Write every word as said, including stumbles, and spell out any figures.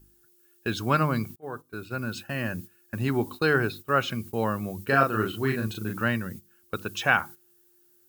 His winnowing fork is in his hand, and he will clear his threshing floor and will gather his wheat into the granary, but the chaff